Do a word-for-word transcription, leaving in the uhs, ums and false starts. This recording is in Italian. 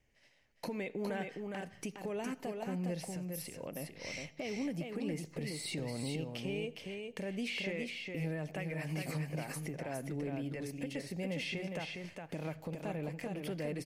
come una, come una articolata, articolata conversazione. conversazione. È una di È quelle una espressioni, espressioni che, che tradisce, tradisce in realtà in grandi contrasti, contrasti tra due leader, specie se viene scelta per raccontare l'accaduto da